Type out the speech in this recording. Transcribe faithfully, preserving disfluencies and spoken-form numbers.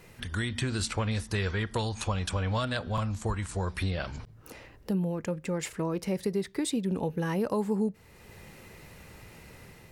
Agreed to this twentieth day of April twenty twenty-one at one forty-four p m De moord op George Floyd heeft de discussie doen oplaaien over hoe